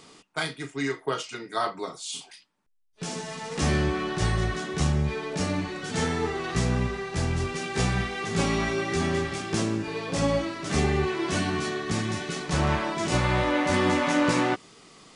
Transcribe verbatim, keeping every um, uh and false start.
Thank you for your question. God bless.